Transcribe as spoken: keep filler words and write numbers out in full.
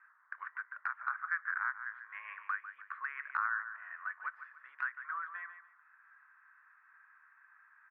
with the I, I forgot the actor's name, but he played Iron Man. Like, what's he like? You know his name?